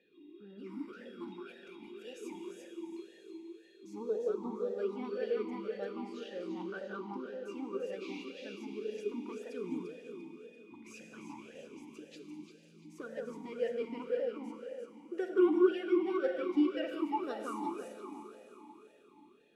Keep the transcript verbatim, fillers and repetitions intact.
Зло подумала я, глядя на повисшее на худое тело в защитном серебристом костюме. Максимально реалистично. Самый достоверный перформанс. Да в гробу я видала такие перформансы.